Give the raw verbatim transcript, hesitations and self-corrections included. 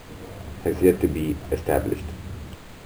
has yet to be established.